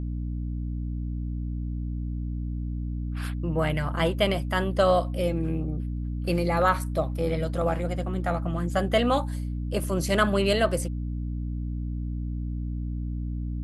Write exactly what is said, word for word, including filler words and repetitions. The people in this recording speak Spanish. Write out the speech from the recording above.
Bueno, ahí tenés tanto em, en el Abasto, que era el otro barrio que te comentaba, como en San Telmo, eh, funciona muy bien lo que se